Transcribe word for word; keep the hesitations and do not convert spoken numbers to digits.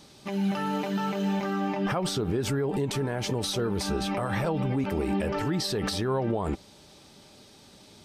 House of Israel International services are held weekly at three six zero one